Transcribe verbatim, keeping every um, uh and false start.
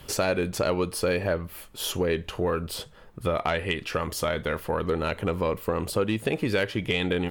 sides, I would say, have swayed towards the I hate Trump side, therefore they're not going to vote for him. So do you think he's actually gained any